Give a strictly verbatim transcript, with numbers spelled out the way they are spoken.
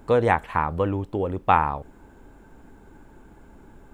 ก็อยากถามว่ารู้ตัวหรือเปล่า